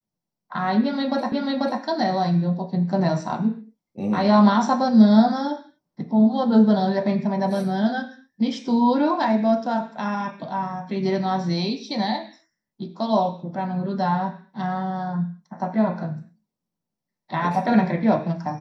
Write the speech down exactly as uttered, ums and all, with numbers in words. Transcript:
Aí minha mãe bota, minha mãe bota canela ainda, um pouquinho de canela, sabe? Aí eu Hum. amasso a banana, tipo uma ou duas bananas, depende do tamanho da banana, misturo, aí boto a, a, a frigideira no azeite, né? E coloco pra não grudar a, a tapioca. A tapioca não, a crepioca, no caso.